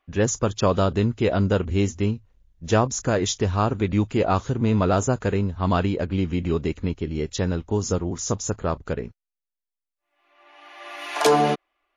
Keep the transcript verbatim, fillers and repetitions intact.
Dress पर चौदह दिन के अंदर भेज दें। जॉब्स का इश्तिहार वीडियो के आखिर में मलाजा करें। हमारी अगली वीडियो देखने के लिए चैनल को ज़रूर सब्सक्राइब करें।